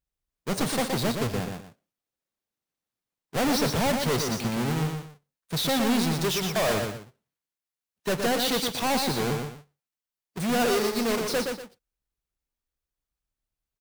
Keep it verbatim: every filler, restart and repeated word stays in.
What the fuck is up with that? Why does the podcasting community, for some reason, disregard that that shit's possible? If you have, you know, it's like